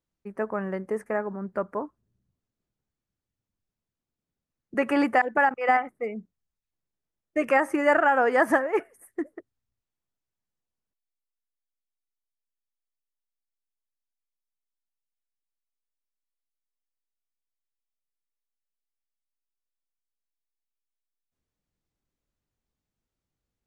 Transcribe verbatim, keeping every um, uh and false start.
Tito con lentes que era como un topo. De que literal para mí era este. De que así de raro, ya sabes.